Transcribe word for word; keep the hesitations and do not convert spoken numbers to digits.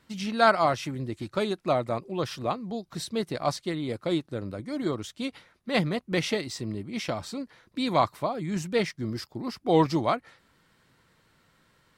Siciller arşivindeki kayıtlardan ulaşılan bu kısmeti askeriye kayıtlarında görüyoruz ki Mehmet Beşe isimli bir şahsın bir vakfa yüz beş gümüş kuruş borcu var.